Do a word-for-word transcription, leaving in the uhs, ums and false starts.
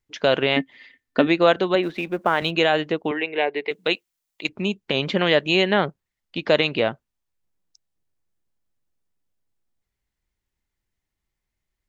कर रहे हैं। कभी कभार तो भाई उसी पे पानी गिरा देते, कोल्ड ड्रिंक गिरा देते भाई। इतनी टेंशन हो जाती है ना कि करें क्या।